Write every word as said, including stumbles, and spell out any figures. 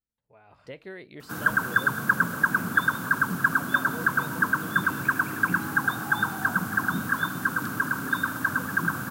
Wow. Decorate your stump with it.